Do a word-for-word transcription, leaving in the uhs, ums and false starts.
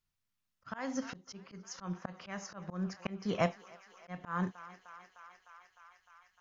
Preise für Tickets vom Verkehrsverbund kennt die App der Bahn.